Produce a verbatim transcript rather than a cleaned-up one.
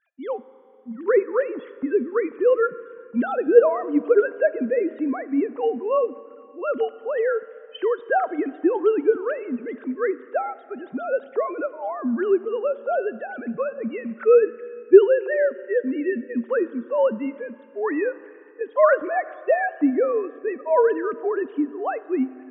Great range. He's a great fielder. Not a good arm. You put him at second base, he might be a Gold Glove level player. Shortstop, again, still really good range. Makes some great stops, but just not a strong enough arm really for the left side of the diamond. But again, could fill in there if needed and play some solid defense for you. As far as Max Stassi goes, they've already reported he's likely